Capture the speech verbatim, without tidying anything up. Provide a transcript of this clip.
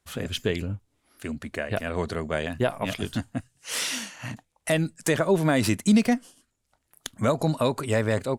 Of even spelen. Filmpje kijken, ja. Ja, dat hoort er ook bij, hè? Ja, absoluut. Ja. En tegenover mij zit Ineke. Welkom ook. Jij werkt ook